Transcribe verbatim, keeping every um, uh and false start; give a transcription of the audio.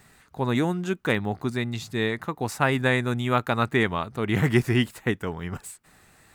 このよんじゅっかい目前にして過去最大のにわかなテーマ取り上げていきたいと思います。